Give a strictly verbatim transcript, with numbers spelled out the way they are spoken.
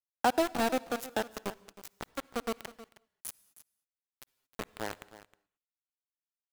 Other medical specialties